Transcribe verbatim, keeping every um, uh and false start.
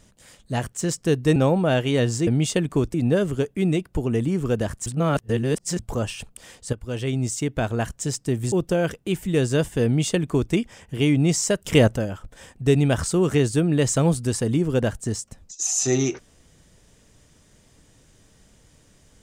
L'artiste Denôme a réalisé Michel Côté une œuvre unique pour le livre d'artisanat de le titre proche. Ce projet initié par l'artiste, auteur et philosophe Michel Côté réunit sept créateurs. Denis Marceau résume l'essence de ce livre d'artiste. C'est